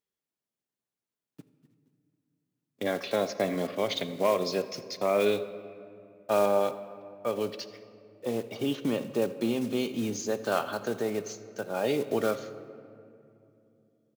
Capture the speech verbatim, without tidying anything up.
Ja klar, das kann ich mir vorstellen. Wow, das ist ja total, äh, verrückt. Äh, hilf mir, der B M W Isetta, hatte der jetzt drei oder